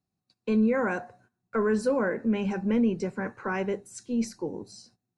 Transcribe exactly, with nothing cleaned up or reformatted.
In Europe, a resort may have many different private ski schools.